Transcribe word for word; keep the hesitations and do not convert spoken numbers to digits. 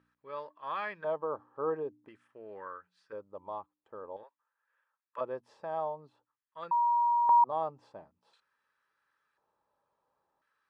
"Well, I never heard it before," said the Mock Turtle, "but it sounds un- nonsense."